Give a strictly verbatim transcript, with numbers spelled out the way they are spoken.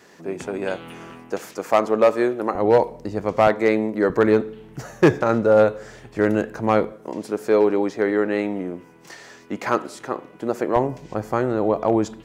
So yeah, the, the fans will love you no matter what. If you have a bad game, you're brilliant. And uh, if you're in it, come out onto the field, you always hear your name. You you can't, can't do nothing wrong, I find. I always